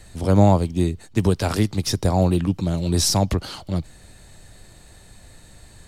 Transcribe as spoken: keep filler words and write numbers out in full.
vraiment avec des, des boîtes à rythme, et cetera. On les loupe, on les sample, on a